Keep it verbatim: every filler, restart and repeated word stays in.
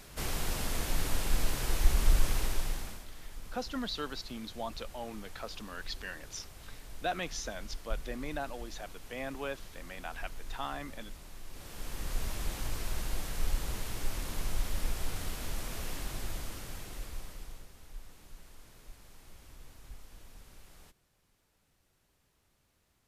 Customer service teams want to own the customer experience. That makes sense, but they may not always have the bandwidth, they may not have the time, and